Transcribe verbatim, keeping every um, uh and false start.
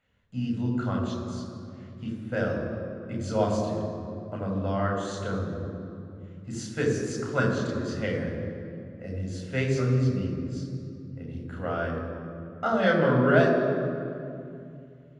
Evil conscious, he fell, exhausted, on a large stone, his fists clenched in his hair, and his face on his knees, and he cried, "I am a rat!"